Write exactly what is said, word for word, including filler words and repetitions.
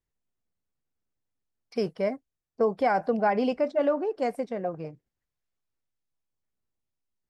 ठीक है। तो क्या तुम गाड़ी लेकर चलोगे, कैसे चलोगे?